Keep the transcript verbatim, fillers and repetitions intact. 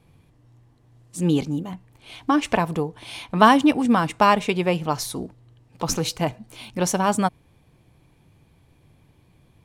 Zmírníme. Máš pravdu, vážně už máš pár šedivých vlasů. Poslyšte, kdo se vás na